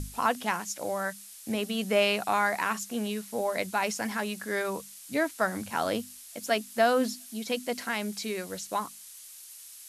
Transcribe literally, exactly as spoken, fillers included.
podcast, or maybe they are asking you for advice on how you grew your firm, Kelly. It's like those, you take the time to respond.